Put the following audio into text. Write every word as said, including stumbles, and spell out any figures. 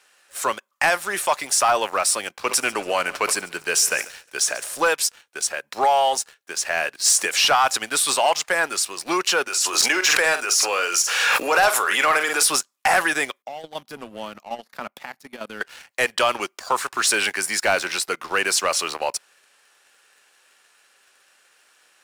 from every fucking style of wrestling and puts it into one and puts it into this thing. This had flips, this had brawls, this had stiff shots. I mean, this was All Japan, this was Lucha, this was New Japan, this was whatever. You know what I mean? This was everything all lumped into one, all kind of packed together and done with perfect precision because these guys are just the greatest wrestlers of all time.